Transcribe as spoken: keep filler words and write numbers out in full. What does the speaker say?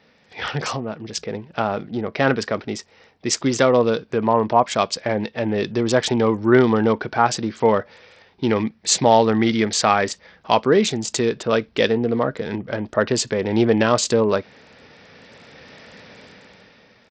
if you want to call them that, I'm just kidding, uh, you know, cannabis companies, they squeezed out all the, the mom and pop shops, and, and the, there was actually no room or no capacity for, you know, small or medium sized operations to, to like get into the market and, and participate. And even now still, like,